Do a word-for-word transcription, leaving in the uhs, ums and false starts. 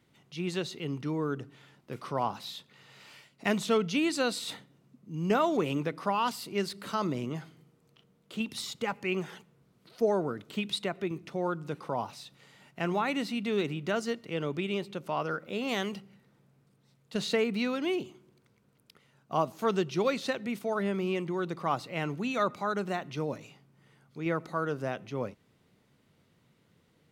Jesus endured the cross. And so Jesus, knowing the cross is coming, keeps stepping forward, keeps stepping toward the cross. And why does he do it? He does it in obedience to Father and to save you and me. Uh, for the joy set before him, he endured the cross. And we are part of that joy. We are part of that joy.